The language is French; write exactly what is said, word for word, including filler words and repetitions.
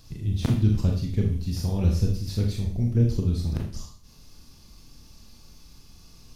et une suite de pratiques aboutissant à la satisfaction complète de son être.